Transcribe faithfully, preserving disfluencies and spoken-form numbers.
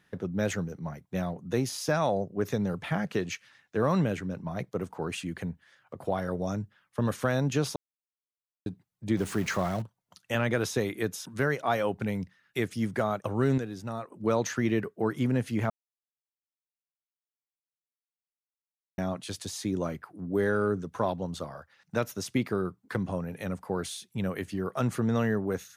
type of measurement mic. Now, they sell within their package their own measurement mic, but of course you can acquire one from a friend just like to do the free trial. And I got to say, it's very eye-opening if you've got a room that is not well treated, or even if you have out just to see like where the problems are. That's the speaker component. And of course, you know, if you're unfamiliar with